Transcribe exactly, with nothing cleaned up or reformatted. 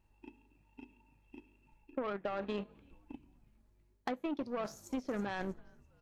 Poor doggy. I think it was Scissorman